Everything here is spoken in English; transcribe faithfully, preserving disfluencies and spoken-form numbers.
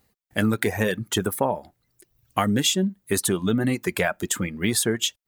and look ahead to the fall. Our mission is to eliminate the gap between research